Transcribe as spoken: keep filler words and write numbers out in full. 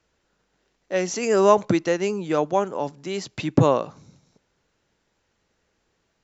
and sing along pretending you're one of these people